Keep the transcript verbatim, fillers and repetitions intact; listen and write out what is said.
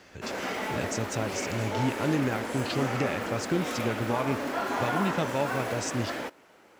In letzter Zeit ist Energie an den Märkten schon wieder etwas günstiger geworden. Warum die Verbraucher das nicht